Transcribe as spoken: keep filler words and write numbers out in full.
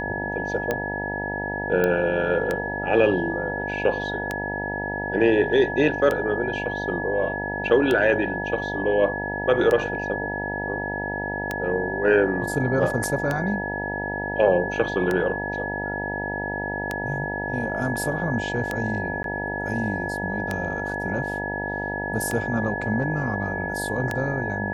فلسفة آه على الشخص يعني. يعني ايه ايه الفرق ما بين الشخص اللي هو مش هقول العادي، الشخص اللي هو ما بيقراش فلسفة الشخص اللي بيقرا فلسفة يعني اه والشخص اللي بيقرا فلسفة؟ يعني انا بصراحة انا مش شايف اي اي اسمه ايه ده اختلاف، بس احنا لو كملنا على السؤال ده يعني